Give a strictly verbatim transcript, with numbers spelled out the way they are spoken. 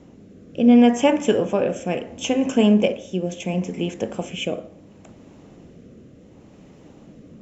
In an attempt to avoid a fight, Chen claimed that he was trying to leave the coffee shop.